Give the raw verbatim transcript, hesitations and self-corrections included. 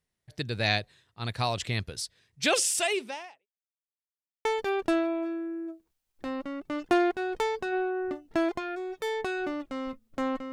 to that on a college campus. Just say that.